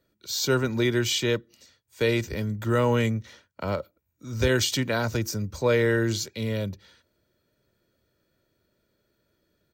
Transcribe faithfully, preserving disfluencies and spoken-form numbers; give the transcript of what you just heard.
servant leadership, faith, and growing uh, their student athletes and players, and